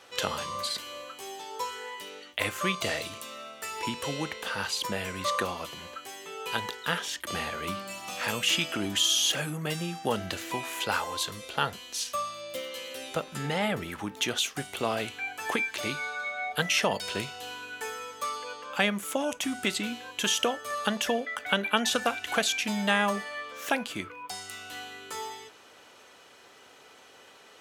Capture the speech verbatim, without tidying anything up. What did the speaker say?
times. Every day, people would pass Mary's garden and ask Mary how she grew so many wonderful flowers and plants. But Mary would just reply quickly and sharply, "I am far too busy to stop and talk and answer that question now, thank you."